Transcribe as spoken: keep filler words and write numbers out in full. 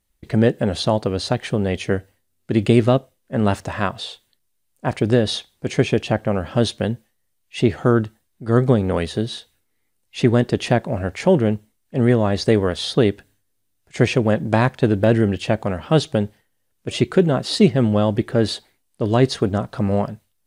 to commit an assault of a sexual nature, but he gave up and left the house. After this, Patricia checked on her husband. She heard gurgling noises. She went to check on her children and realized they were asleep. Patricia went back to the bedroom to check on her husband, but she could not see him well because the lights would not come on.